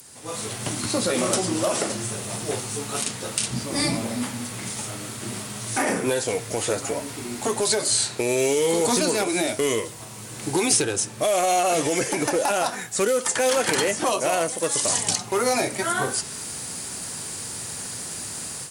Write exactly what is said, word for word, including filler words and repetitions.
そうそう、今の何そのこすやつは？これこすやつ。おお。こすやつじゃなくてね。うん。ゴミ捨てるやつ。ああ、ごめんごめん。ああ、それを使うわけね。ああ、そっかそっか。これがね、結構。